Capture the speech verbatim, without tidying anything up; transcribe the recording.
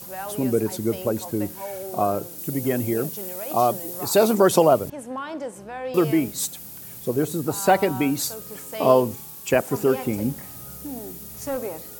But it's a good place to uh, to begin here. Uh, it says in verse eleven, his mind is very other beast. So this is the second beast uh, so of chapter thirteen. Hmm. Soviet.